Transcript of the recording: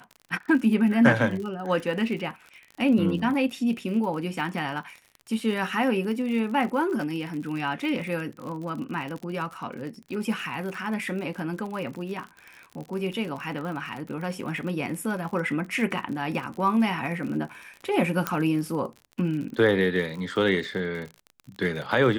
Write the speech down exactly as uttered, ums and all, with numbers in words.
笔记本电脑成功了，我觉得是这样。哎，你你刚才一提起苹果，我就想起来了，就是还有一个就是外观可能也很重要，这也是呃我买的估计要考虑，尤其孩子他的审美可能跟我也不一样，我估计这个我还得问问孩子，比如他喜欢什么颜色的，或者什么质感的，哑光的还是什么的，这也是个考虑因素。嗯，对对对，你说的也是对的。还有